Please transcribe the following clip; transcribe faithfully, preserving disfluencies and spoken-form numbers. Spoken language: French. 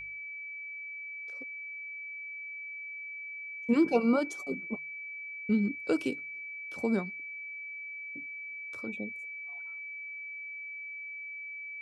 Sinon, comme autre... Mhm. Ok, trop bien. Trop chouette.